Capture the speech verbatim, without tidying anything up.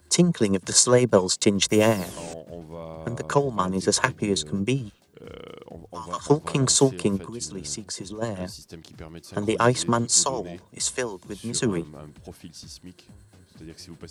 Tinkling of the sleigh bells tinge the air, and the coal man is as happy as can be, while the hulking, sulking grizzly seeks his lair, and the Iceman's soul is filled with misery.